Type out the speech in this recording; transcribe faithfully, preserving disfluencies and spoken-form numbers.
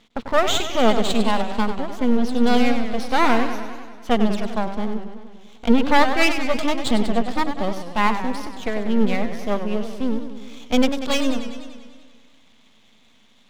Of course she could if she had a compass and was familiar with the stars, said Mister Fulton, and he called Grace's attention to the compass fastened securely near Sylvia's seat, and explained